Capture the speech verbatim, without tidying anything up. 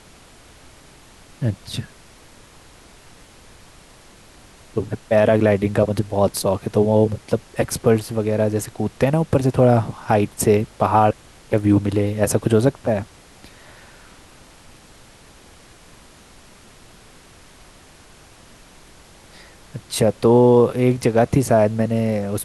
अच्छा। तो मैं पैराग्लाइडिंग का मुझे बहुत शौक है, तो वो मतलब एक्सपर्ट्स वगैरह जैसे कूदते हैं ना ऊपर से थोड़ा हाइट से पहाड़ का व्यू मिले, ऐसा कुछ हो सकता है? अच्छा, तो एक जगह थी शायद, मैंने उस